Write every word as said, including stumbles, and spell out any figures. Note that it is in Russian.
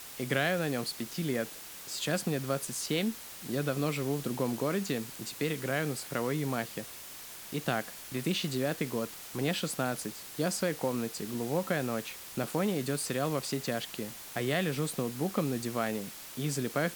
Играю на нем с пяти лет. Сейчас мне двадцать семь, я давно живу в другом городе и теперь играю на цифровой Ямахе. Итак, две тысячи девятый год, мне шестнадцать, я в своей комнате, глубокая ночь. На фоне идет сериал «Во все тяжкие», а я лежу с ноутбуком на диване и залипаю в